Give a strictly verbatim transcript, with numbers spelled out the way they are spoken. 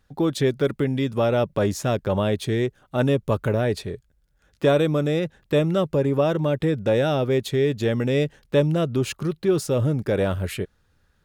લોકો છેતરપિંડી દ્વારા પૈસા કમાય છે અને પકડાય છે, ત્યારે મને તેમના પરિવાર માટે દયા આવે છે, જેમણે તેમના દુષ્કૃત્યો સહન કર્યાં હશે.